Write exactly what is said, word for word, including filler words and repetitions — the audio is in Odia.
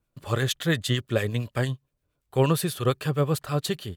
ଫରେଷ୍ଟ୍‌ରେ ଜିପ୍ ଲାଇନିଂ ପାଇଁ କୌଣସି ସୁରକ୍ଷା ବ୍ୟବସ୍ଥା ଅଛି କି?